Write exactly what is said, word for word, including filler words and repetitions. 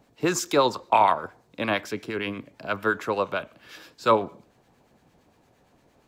his skills are in executing a virtual event. So